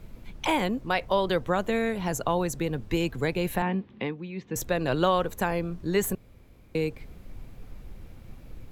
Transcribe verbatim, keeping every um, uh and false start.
And my older brother has always been a big reggae fan, and we used to spend a lot of time listening to reggae.